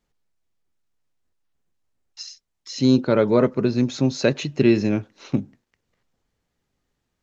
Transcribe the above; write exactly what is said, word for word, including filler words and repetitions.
Sim, cara, agora, por exemplo, são sete e treze, né?